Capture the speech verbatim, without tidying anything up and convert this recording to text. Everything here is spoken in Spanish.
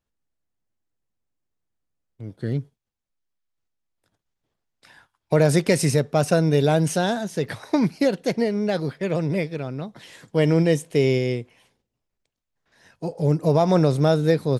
Ok. Ahora sí que si se pasan de lanza, se convierten en un agujero negro, ¿no? O en un este, o, o- o vámonos más lejos.